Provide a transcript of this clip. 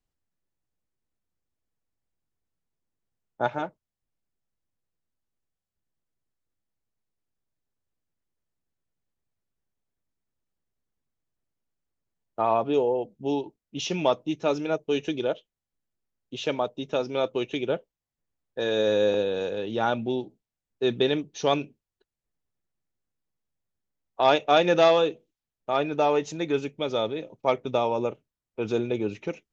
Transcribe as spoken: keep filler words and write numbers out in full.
Aha. Abi o bu işin maddi tazminat boyutu girer. İşe maddi tazminat boyutu girer. Ee, yani bu e, benim şu an a- aynı dava aynı dava içinde gözükmez abi. Farklı davalar özelinde gözükür.